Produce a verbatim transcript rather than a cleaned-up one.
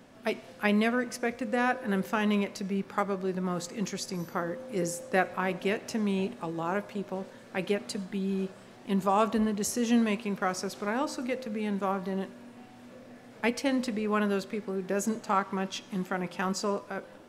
I, I never expected that, and I'm finding it to be probably the most interesting part, is that I get to meet a lot of people. I get to be involved in the decision-making process, but I also get to be involved in it. I tend to be one of those people who doesn't talk much in front of council. Uh,